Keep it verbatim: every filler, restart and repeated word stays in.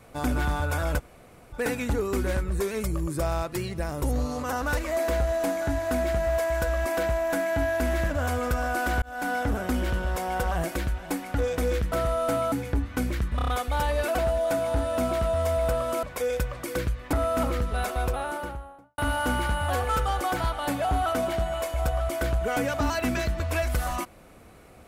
Make you show them say you sabi dance. Ooh, mama, yeah, mama, hey, hey. Oh, mama, yo, hey. Oh, mama, mama, mama, mama, yo. Girl, your body make me crazy.